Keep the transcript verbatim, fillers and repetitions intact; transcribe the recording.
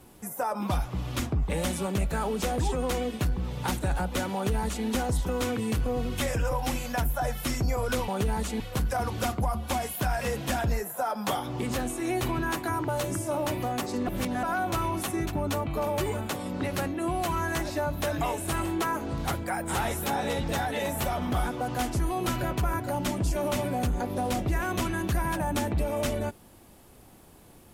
Samba. Ezo meka uja shori. After apya moya chinja story. Kero mwina saifi nyolo. Moya chinja. Utaluka kwa kwa isare tane samba. Ija siku na kamba isoba. China pina kama usiku noko. Never knew I shall be samba. I started dance samba. Apaka chuma kapaka muchola. Hata wapiamo na kala na dola.